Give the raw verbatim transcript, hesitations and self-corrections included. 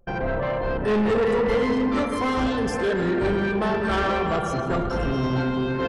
In jedem Gefallen ist der mir immer nah, was ich auch tue.